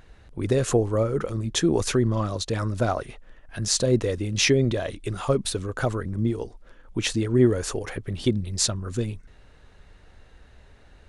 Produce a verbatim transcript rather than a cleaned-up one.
We therefore rode only two or three miles down the valley, and stayed there the ensuing day in the hopes of recovering the mule, which the arriero thought had been hidden in some ravine.